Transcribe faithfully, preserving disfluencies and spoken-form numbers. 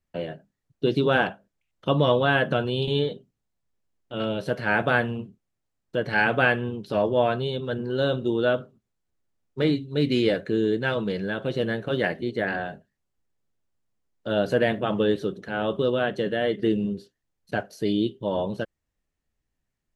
ไปอ่ะโดยที่ว่าเขามองว่าตอนนี้เอ่อสถาบันสถาบันสวนี่มันเริ่มดูแล้วไม่ไม่ดีอ่ะคือเน่าเหม็นแล้วเพราะฉะนั้นเขาอยากที่จะเอ่อแสดงความบริสุทธิ์เขาเพื่อว่าจะได้ดึงศักดิ์ศรีของ